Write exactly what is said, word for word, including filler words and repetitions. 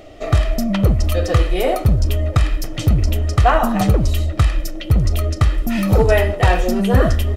جاتگی و آخریش خوبه درجا بزن